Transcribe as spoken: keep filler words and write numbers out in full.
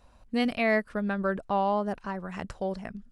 Then Eric remembered all that Ivor had told him.